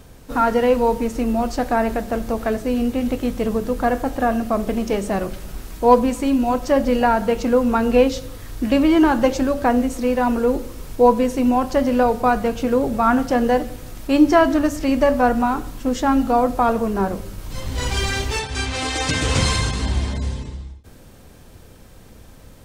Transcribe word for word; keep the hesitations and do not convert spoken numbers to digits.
హాజరై ఓబీసీ మోర్చా కార్యకర్తలతో కలిసి ఇంటింటికి తిరుగుతూ కరపత్రాలను పంపిణీ చేశారు. ఓబీసీ మోర్చా జిల్లా అధ్యక్షులు మంగేష్, డివిజన్ అధ్యక్షులు కంది శ్రీరాములు, ఓబీసీ మోర్చా జిల్లా ఉపాధ్యక్షులు భానుచందర్, ఇన్ఛార్జీలు శ్రీధర్ వర్మ, సుశాంత్ గౌడ్ పాల్గొన్నారు.